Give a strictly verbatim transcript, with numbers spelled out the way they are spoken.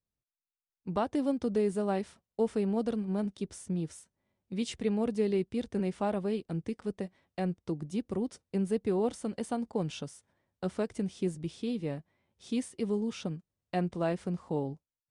But even today the life of a modern man keeps myths, which primordially appeared in a faraway antiquity and took deep roots in the person as unconscious, affecting his behavior, his evolution, and life in whole.